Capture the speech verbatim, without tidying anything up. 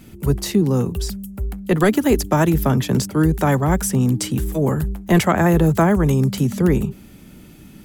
with two lobes. It regulates body functions through thyroxine T four and triiodothyronine T three.